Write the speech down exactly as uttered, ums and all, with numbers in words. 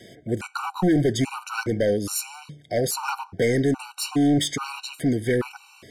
With the in the G of Dragon Ball Z, also have abandoned team strategy from the very